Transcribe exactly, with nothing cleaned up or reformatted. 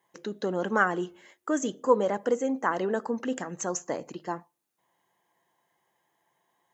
del tutto normali, così come rappresentare una complicanza ostetrica.